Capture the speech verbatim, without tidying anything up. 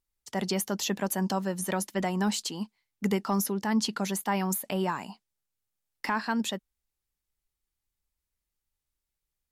czterdzieści trzy procent wzrost wydajności, gdy konsultanci korzystają z A I. Kahan przed